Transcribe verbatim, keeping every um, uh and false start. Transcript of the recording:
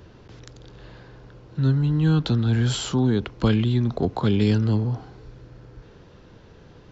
на меня то нарисует полинку коленову